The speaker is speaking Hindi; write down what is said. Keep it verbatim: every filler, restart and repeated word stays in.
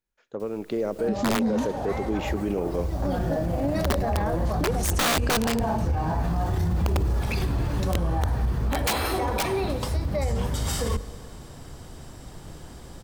तो अपन उनके यहाँ पे स्टे कर सकते हैं, तो कोई इशू भी नहीं होगा। स्टे करने